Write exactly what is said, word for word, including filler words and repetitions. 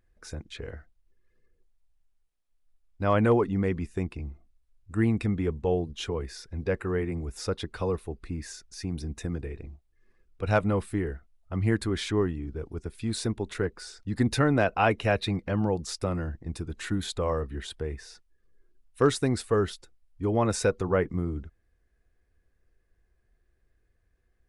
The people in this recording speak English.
accent chair. Now I know what you may be thinking. Green can be a bold choice, and decorating with such a colorful piece seems intimidating. But have no fear. I'm here to assure you that with a few simple tricks, you can turn that eye-catching emerald stunner into the true star of your space. First things first, you'll want to set the right mood.